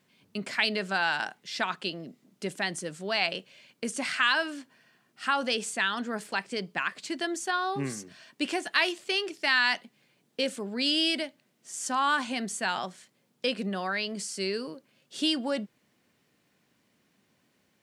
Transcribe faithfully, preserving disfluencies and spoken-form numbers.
in kind of a shocking defensive way, is to have how they sound reflected back to themselves. Mm. Because I think that if Reed saw himself ignoring Sue, he would